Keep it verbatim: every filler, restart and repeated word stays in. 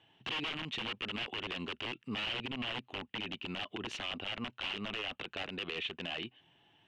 ചിത്രീകരണം ചെയ്യപ്പെടുന്ന ഒരു രംഗത്തിൽ നായകനുമായി കൂട്ടിയിടിക്കുന്ന ഒരു സാധാരണ കാൽനട യാത്രക്കാരന്റെ വേഷത്തിനായി